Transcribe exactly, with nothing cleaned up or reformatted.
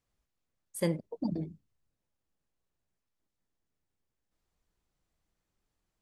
¿Se entiende?